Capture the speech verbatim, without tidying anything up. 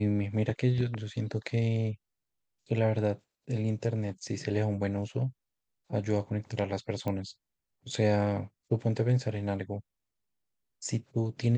Y mi- mira que yo, yo siento que, que la verdad el internet, si se le da un buen uso, ayuda a conectar a las personas. O sea, tú ponte a pensar en algo. Si tú tienes